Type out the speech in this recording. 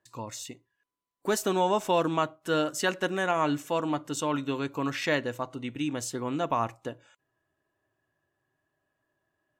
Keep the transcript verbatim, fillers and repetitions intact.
scorsi. Questo nuovo format si alternerà al format solito che conoscete, fatto di prima e seconda parte,